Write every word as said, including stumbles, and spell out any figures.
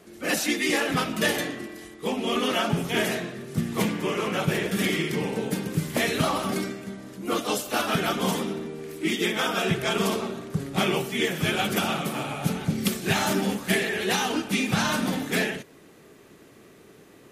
Presidía el mantel con olor a mujer, con corona de trigo. El horno no tostaba el amor y llegaba el calor a los pies de la cama. La mujer, la última mujer.